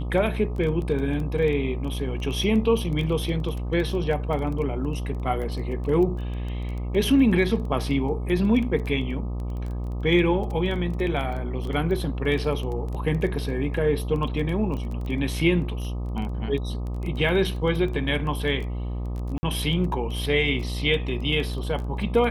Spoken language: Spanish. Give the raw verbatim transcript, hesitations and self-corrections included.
Cada G P U te da entre, no sé, ochocientos y mil doscientos pesos ya pagando la luz que paga ese G P U. Es un ingreso pasivo, es muy pequeño, pero obviamente la, los grandes empresas o, o gente que se dedica a esto no tiene uno, sino tiene cientos. Uh-huh. Y ya después de tener, no sé, unos cinco, seis, siete, diez, o sea, poquito,